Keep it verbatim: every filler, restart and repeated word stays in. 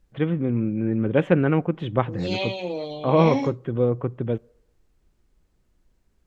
اترفد من من المدرسه ان انا ما كنتش بحضر، يعني كنت اه ياه. كنت ب... كنت